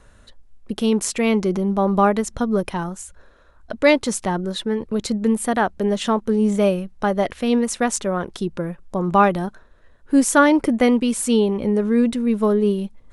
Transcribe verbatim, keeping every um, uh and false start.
became stranded in Bombarda's public house, a branch establishment which had been set up in the Champs-Élysées by that famous restaurant keeper, Bombarda, whose sign could then be seen in the Rue de Rivoli,